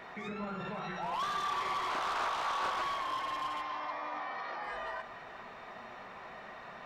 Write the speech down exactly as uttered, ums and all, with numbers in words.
He's a motherfucking